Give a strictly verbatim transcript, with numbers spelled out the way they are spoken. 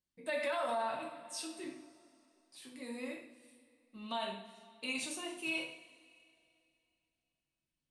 Te acaba. Yo te. Yo quedé mal. Eh, yo sabes que